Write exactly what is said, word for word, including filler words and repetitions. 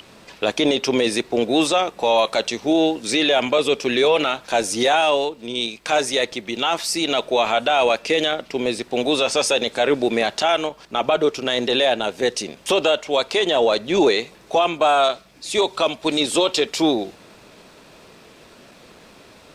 lakini tumezipunguza kwa wakati huu zile ambazo tuliona kazi yao ni kazi ya kibinafsi na kuwahadaa wa Kenya. Tumezipunguza sasa ni karibu mia tano, na bado tunaendelea na vetting so that wa Kenya wajue kwamba sio kampuni zote tu